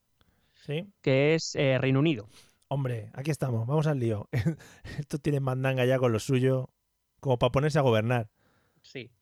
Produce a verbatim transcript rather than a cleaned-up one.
¿Sí? Que es eh, Reino Unido. Hombre, aquí estamos, vamos al lío. Estos tienen mandanga ya con lo suyo, como para ponerse a gobernar. Sí.